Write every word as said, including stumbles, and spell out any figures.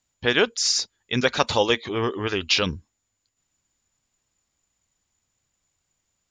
periods in the Catholic religion.